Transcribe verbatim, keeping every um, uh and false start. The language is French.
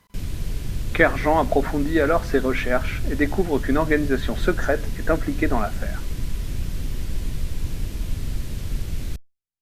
Kerjean approfondit alors ses recherches et découvre qu'une organisation secrète est impliquée dans l'affaire.